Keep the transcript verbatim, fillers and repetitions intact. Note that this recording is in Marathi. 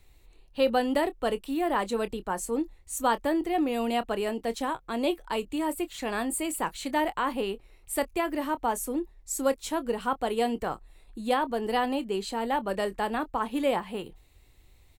हे बंदर परकीय राजवटीपासून स्वातंत्र्य मिळवण्यापर्यंतच्या अनेक ऐतिहासिक क्षणांचे साक्षीदार आहे सत्याग्रहापासून स्वच्छग्रहापर्यंत, या बंदराने देशाला बदलताना पाहिले आहे.